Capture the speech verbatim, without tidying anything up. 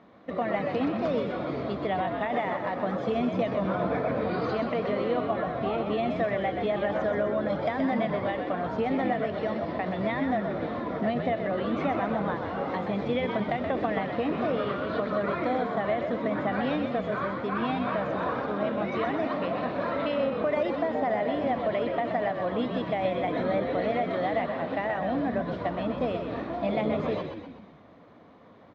con la gente y, y trabajar a, a conciencia, como, como siempre yo digo, con los pies bien sobre la tierra, solo uno estando en el lugar, conociendo la región, caminando en nuestra provincia, vamos a, a sentir el contacto con la gente y, y por sobre todo saber sus pensamientos, sus sentimientos, sus, sus emociones, que, que por ahí pasa la vida, por ahí pasa la política, el, ayuda, el poder ayudar a, a cada uno, lógicamente, en las necesidades.